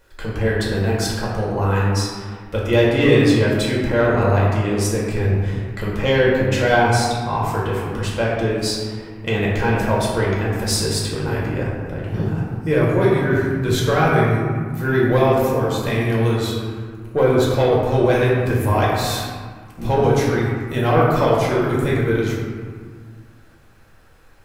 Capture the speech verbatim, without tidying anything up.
compared to the next couple lines. But the idea is you have two parallel ideas that can compare, contrast, offer different perspectives, and it kind of helps bring emphasis to an idea by doing that. Yeah, what you're describing very well for us, Daniel, is what is called a poetic device. Poetry, in our culture, we think of it as